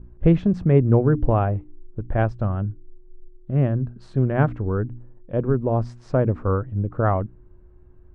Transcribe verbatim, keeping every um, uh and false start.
Patience made no reply, but passed on, and, soon afterward, Edward lost sight of her in the crowd.